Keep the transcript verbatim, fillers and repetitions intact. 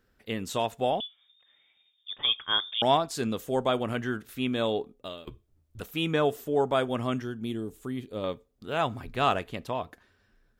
in softball. Bronze in the four by one hundred female, uh, the female four by one hundred meter free. Uh, oh my God, I can't talk.